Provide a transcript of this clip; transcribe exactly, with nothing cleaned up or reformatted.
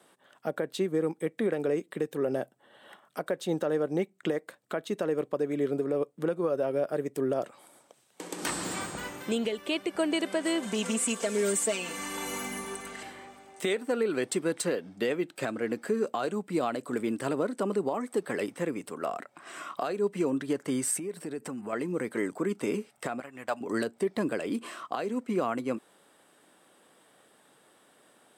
அக்கட்சி வெறும் எட்டு இடங்களை கிடைத்துள்ளன. அக்கட்சியின் தலைவர் நிக் கிளெக் கட்சி தலைவர் பதவியில் இருந்து விலகுவதாக அறிவித்துள்ளார். நீங்கள் கேட்டுக்கொண்டிருப்பது பிபிசி தமிழோசை. தேர்தலில் வெற்றி பெற்ற டேவிட் கேமரனுக்கு ஐரோப்பிய ஆணைக்குழுவின் தலைவர் தமது வாழ்த்துக்களை தெரிவித்துள்ளார். ஐரோப்பிய ஒன்றியத்தை சீர்திருத்தும் வழிமுறைகள் குறித்து கேமரனிடம் உள்ள திட்டங்களை ஐரோப்பிய ஆணையம்